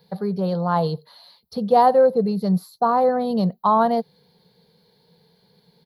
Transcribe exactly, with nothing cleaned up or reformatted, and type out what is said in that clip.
everyday life together through these inspiring and honest